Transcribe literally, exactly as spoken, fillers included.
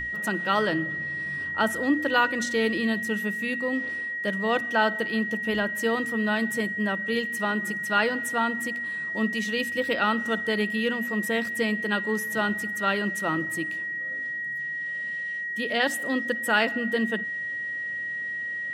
Sankt Gallen. Als Unterlagen stehen Ihnen zur Verfügung der Wortlaut der Interpellation vom neunzehnten April zweitausendzweiundzwanzig und die schriftliche Antwort der Regierung vom sechzehnten August zweitausendzweiundzwanzig. Die Erstunterzeichnenden